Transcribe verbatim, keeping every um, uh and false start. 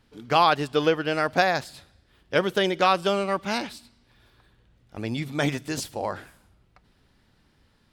God has delivered in our past. Everything that God's done in our past. I mean, you've made it this far.